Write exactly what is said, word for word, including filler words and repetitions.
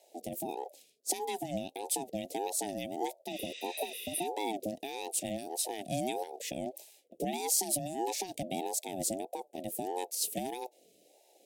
i telefonen. Sen behöver ni en tydligare timmersäljare med nyckelhjälp och koffer för bil på en ödslig landsväg i New Hampshire. Polisen som undersöker bilen skrev i sin rapport att det funnits flera